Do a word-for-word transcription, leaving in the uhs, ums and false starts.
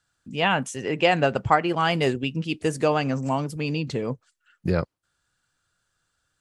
yeah, it's again, the, the party line is we can keep this going as long as we need to. Yeah.